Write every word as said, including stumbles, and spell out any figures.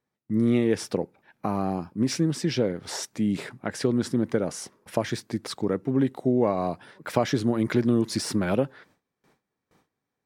nie je strop. A myslím si, že z tých, ak si odmyslíme teraz fašistickú republiku a k fašizmu inklidujúci Smer,